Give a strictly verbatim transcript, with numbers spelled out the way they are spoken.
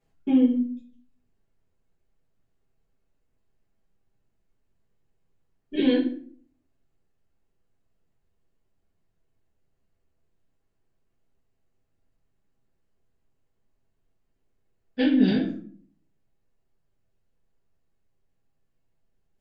Hum. Hum. Uhum.